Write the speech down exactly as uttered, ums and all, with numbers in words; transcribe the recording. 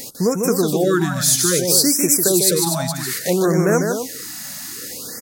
Look to the Lord in His strength. Seek His face always. And remember